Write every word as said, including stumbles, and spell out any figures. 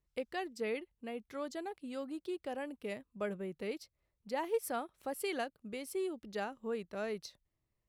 एकर जड़ि नाइट्रोजनक यौगिकीकरणकेँ बढ़बैत अछि जाहिसँ फसिलक बेसी उपजा होइत अछि।